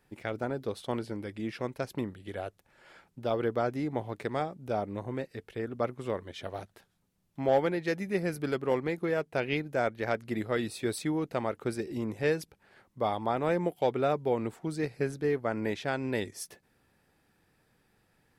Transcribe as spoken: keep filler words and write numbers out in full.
کردن داستان زندگیشان تصمیم بگیرد. دور بعدی محاکمه در نهم اپریل برگزار می شود. معاون جدید حزب لیبرال می گوید تغییر در جهتگیری های سیاسی و تمرکز این حزب به معنای مقابله با نفوذ حزب ون نیشن نیست.